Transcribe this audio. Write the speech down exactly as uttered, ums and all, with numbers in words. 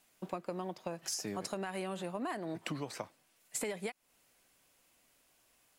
un point commun entre, entre Marie-Ange et Romane. On... Toujours ça. C'est-à-dire qu'il y a